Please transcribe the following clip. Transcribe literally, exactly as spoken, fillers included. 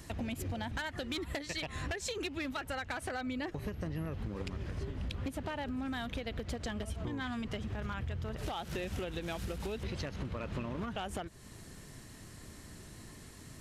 Cum îi spune, arată bine și îl și închipui în fața la casă la mine. Oferta în general cum o remarcați? Mi se pare mult mai ok decât ceea ce am găsit în anumite hipermarketuri. Toate florile mi-au plăcut. Și ce ați cumpărat până la urmă? Raza.